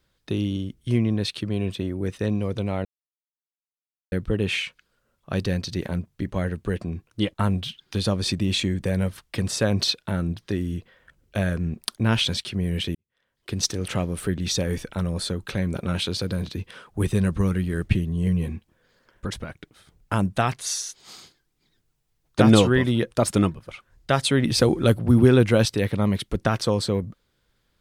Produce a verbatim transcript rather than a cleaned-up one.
the Unionist community within Northern Ireland, their British identity and be part of Britain. Yeah. And there's obviously the issue then of consent, and the um, nationalist community can still travel freely south and also claim that nationalist identity within a broader European Union perspective. And that's that's the really... That's the nub of it. That's really... So, like, we will address the economics, but that's also